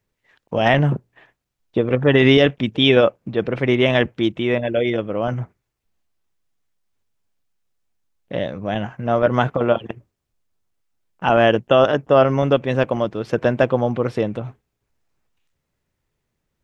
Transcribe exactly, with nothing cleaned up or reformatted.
Bueno, yo preferiría el pitido. Yo preferiría en el pitido en el oído, pero bueno. Eh, bueno, no ver más colores. A ver, to- todo el mundo piensa como tú, setenta como un por ciento.